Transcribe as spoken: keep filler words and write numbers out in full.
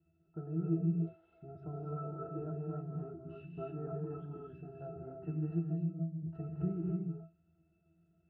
Ne bileyim, insanlara böyle yapmayın, bu iş böyle yapılır gibisinden eğitebilecek nitelikli